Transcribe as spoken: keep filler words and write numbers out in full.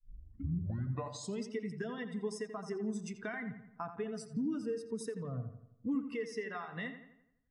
Ações que eles dão é de você fazer uso de carne apenas duas vezes por semana. Por que será, né?